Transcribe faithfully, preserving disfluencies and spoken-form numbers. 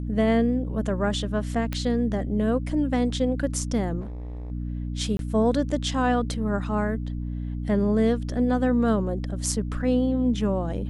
Then, with a rush of affection that no convention could stem, she folded the child to her heart and lived another moment of supreme joy.